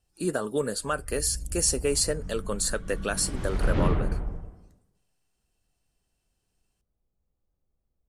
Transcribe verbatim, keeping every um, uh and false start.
i d'algunes marques que segueixen el concepte clàssic del revòlver.